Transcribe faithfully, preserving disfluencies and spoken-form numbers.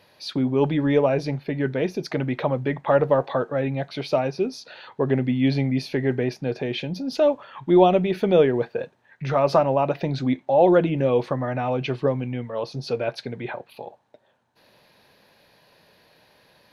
So we will be realizing figured-based. It's going to become a big part of our part writing exercises. We're going to be using these figured-based notations, and so we want to be familiar with it. It draws on a lot of things we already know from our knowledge of Roman numerals, and so that's going to be helpful.